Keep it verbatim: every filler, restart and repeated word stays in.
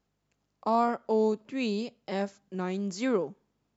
R O three F nine zero